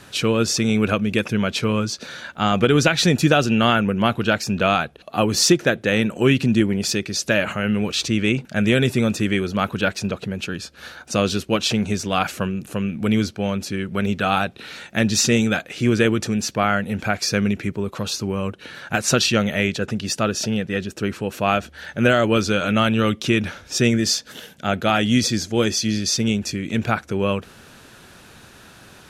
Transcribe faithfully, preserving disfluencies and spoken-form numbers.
chores. Singing would help me get through my chores. Uh, but it was actually in two thousand nine when Michael Jackson died. I was sick that day, and all you can do when you're sick is stay at home and watch T V. And the only thing on T V was Michael Jackson documentaries. So I was just watching his life from, from when he was born to when he died, and just seeing that he was able to inspire and impact so many people across the world at such a young age. I think he started singing at the age of three, four, five. And there I was, a, a nine-year-old kid, seeing this uh, guy use his voice, use his singing to impact the world.